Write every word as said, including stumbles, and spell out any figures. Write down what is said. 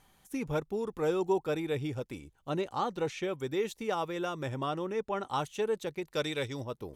ભરપૂર પ્રયોગો કરી રહી હતી અને આ દૃશ્ય વિદેશથી આવેલા મહેમાનોને પણ આશ્ચર્યચકિત કરી રહ્યું હતું.